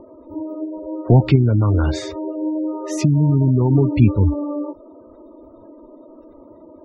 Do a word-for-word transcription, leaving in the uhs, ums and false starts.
walking among us, seemingly normal people.